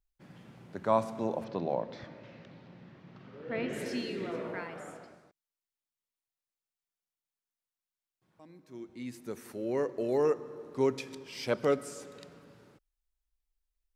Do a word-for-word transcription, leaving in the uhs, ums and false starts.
The Gospel of the Lord. Praise to you, O Christ. Come to Easter four, or Good Shepherds.